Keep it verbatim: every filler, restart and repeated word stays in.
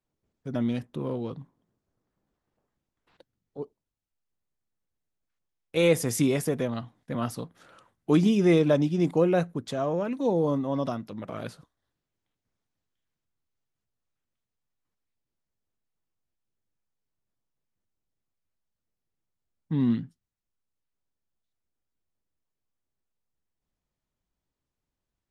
que también estuvo bueno. O- Ese, sí, ese tema, temazo. Oye, ¿y de la Nicki Nicole has escuchado algo o, o no tanto, en verdad, eso? Mm,